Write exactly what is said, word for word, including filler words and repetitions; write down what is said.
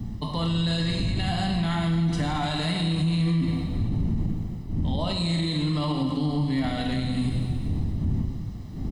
الذين أنعمت عليهم غير المغضوب عليهم